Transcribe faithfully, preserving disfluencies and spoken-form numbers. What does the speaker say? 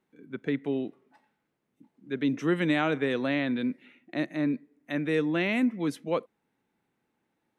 the people, they've been driven out of their land, and and and their land was what